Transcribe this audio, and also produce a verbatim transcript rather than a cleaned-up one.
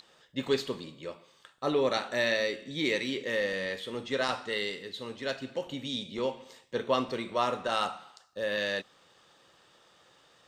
di questo video. Allora, eh, ieri eh, sono, girate, sono girati pochi video per quanto riguarda eh,